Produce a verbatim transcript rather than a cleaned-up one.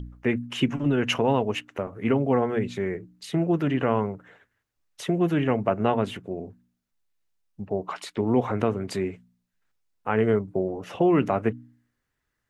내 기분을 전환하고 싶다. 이런 거라면 이제 친구들이랑, 친구들이랑 만나가지고 뭐 같이 놀러 간다든지 아니면 뭐 서울 나들